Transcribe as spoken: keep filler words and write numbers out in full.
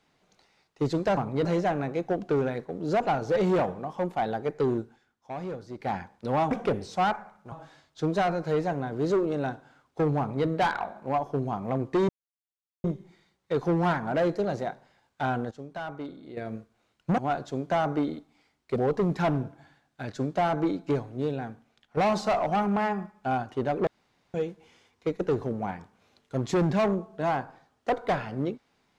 Thì chúng ta khoảng nhiên thấy rằng là cái cụm từ này cũng rất là dễ hiểu, nó không phải là cái từ khó hiểu gì cả, đúng không? Kiểm soát, chúng ta thấy rằng là ví dụ như là khủng hoảng nhân đạo, đúng không? Khủng hoảng lòng tin. Cái khủng hoảng ở đây tức là gì ạ? À, là chúng ta bị uh, mất, chúng ta bị kiểu bố tinh thần, à, chúng ta bị kiểu như là lo sợ, hoang mang, à, thì đó với cái cái từ khủng hoảng. Còn truyền thông đó là tất cả những